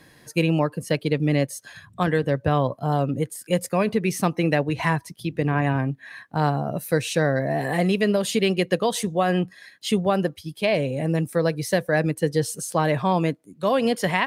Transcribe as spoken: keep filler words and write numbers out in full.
getting more consecutive minutes under their belt. Um, it's it's going to be something that we have to keep an eye on uh, for sure. And even though she didn't get the goal, she won she won the P K. And then for, like you said, for Edmond to just slot it home, it going into half.